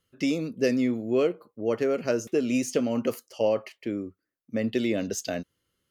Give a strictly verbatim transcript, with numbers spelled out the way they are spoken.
team, then you work whatever has the least amount of thought to mentally understand.